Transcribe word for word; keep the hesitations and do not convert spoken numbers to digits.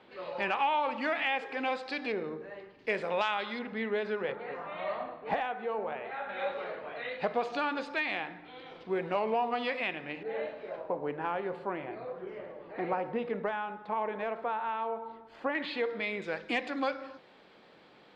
And all you're asking us to do is allow you to be resurrected. Have your way. Help us to understand we're no longer your enemy, but we're now your friend. And like Deacon Brown taught in Edify Hour, friendship means an intimate